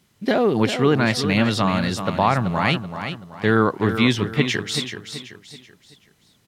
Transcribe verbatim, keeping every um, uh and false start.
No, what's really nice on Amazon is the bottom right, there are reviews with pictures.